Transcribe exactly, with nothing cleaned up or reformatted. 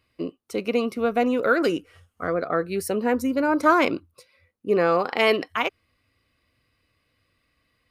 to getting to a venue early, or I would argue sometimes even on time, you know, and I